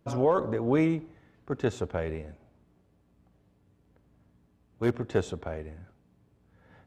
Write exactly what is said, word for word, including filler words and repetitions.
work that we participate in. We participate in.